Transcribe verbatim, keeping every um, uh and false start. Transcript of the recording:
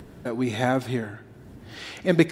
that we have here. And because